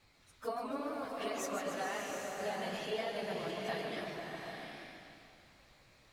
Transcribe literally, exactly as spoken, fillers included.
¿Cómo resguardar la energía de la montaña?